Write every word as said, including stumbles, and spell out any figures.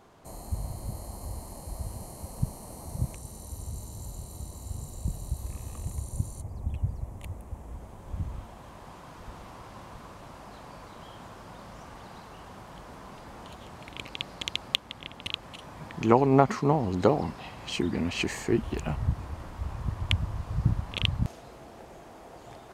Glad nationaldag tjugohundratjugofyra.